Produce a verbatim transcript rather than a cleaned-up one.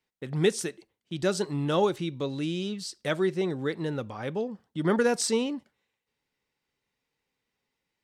admits that he doesn't know if he believes everything written in the Bible. You remember that scene?